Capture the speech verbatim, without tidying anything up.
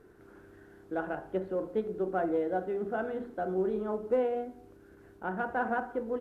La rat que sortic do paller de triomfament està morint el pet. A rat a rat que